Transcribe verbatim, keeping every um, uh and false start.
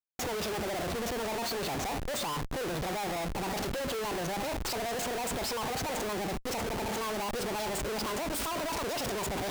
Mieliśmy tego robić, mieliśmy na dwa trzy miesiące. Dusza, fundusz drogowy, o wartości pięć miliardów złotych, z czego województwo lubelskie otrzyma około czterysta milionów złotych, liczba profesjonalna liczba bojowych mieszkańców, i z całego miasta dwie trzecie miasta